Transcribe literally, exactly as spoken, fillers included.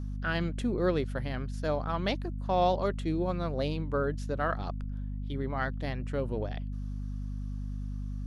I'm too early for him, so I'll make a call or two on the lame birds that are up," he remarked and drove away.